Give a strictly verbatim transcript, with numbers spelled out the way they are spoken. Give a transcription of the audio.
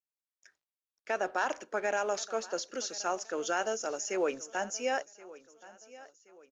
Cada part pagarà les costes processals causades a la seua instància